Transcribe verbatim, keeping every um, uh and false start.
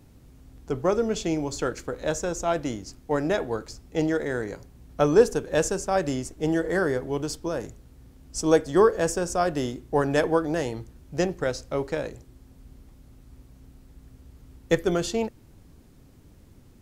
The Brother machine will search for S S I Ds or networks in your area. A list of S S I Ds in your area will display. Select your S S I D or network name, then press OK. If the machine